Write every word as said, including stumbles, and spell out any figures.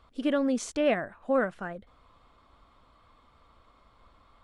He could only stare, horrified.